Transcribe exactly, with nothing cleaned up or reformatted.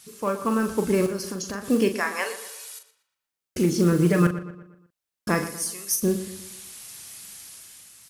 vollkommen problemlos vonstatten gegangen. Wirklich immer wieder mal die Frage des Jüngsten,